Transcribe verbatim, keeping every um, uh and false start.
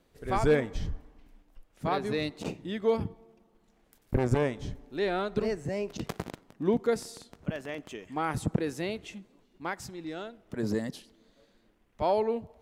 Presente. Fábio. Presente. Igor. Presente. Leandro. Presente. Lucas. Presente. Márcio, presente. Maximiliano. Presente. Paulo.